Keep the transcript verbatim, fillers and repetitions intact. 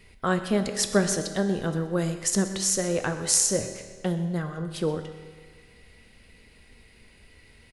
I can't express it any other way except to say I was sick, and now I'm cured.